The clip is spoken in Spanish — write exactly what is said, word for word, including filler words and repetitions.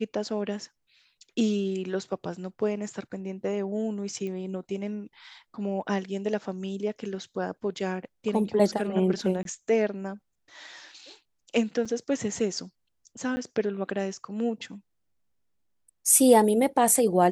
poquitas horas y los papás no pueden estar pendientes de uno y si no tienen como alguien de la familia que los pueda apoyar, tienen que buscar una persona Completamente. externa. Entonces, pues es eso, ¿sabes? Pero lo agradezco mucho. Sí, a mí me pasa igual.